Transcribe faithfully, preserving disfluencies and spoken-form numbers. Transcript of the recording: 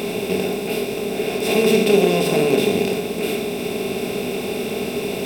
상식적으로 사는 것입니다.